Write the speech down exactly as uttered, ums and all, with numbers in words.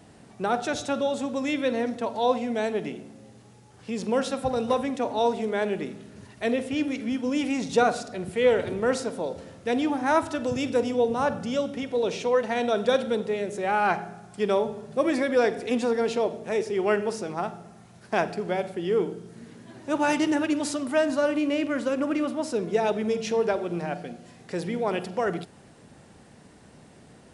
not just to those who believe in him, to all humanity. He's merciful and loving to all humanity. And if he, we believe he's just and fair and merciful, then you have to believe that he will not deal people a shorthand on Judgment Day and say, ah, you know, nobody's going to be like, angels are going to show up. Hey, so you weren't Muslim, huh? Too bad for you. No, but I didn't have any Muslim friends, not any neighbors, nobody was Muslim. Yeah, we made sure that wouldn't happen because we wanted to barbecue.